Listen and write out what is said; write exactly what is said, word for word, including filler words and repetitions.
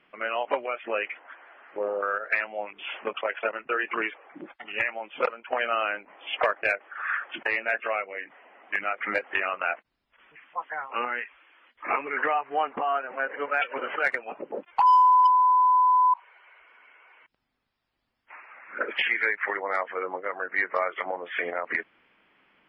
I'm in off of Westlake, where ambulance looks like seven thirty-three, ambulance seven twenty-nine. Park that. Stay in that driveway. Do not commit beyond that. Fuck out. All right. I'm going to drop one pod and let's go back with a second one. Chief eight forty-one Alpha, Montgomery, be advised I'm on the scene. I'll be